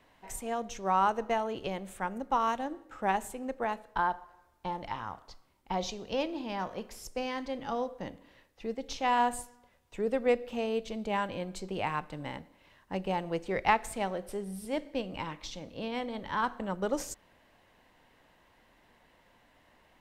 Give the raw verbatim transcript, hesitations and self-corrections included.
Exhale, draw the belly in from the bottom, pressing the breath up and out. As you inhale, expand and open through the chest, through the rib cage, and down into the abdomen. Again, with your exhale, it's a zipping action, in and up and a little.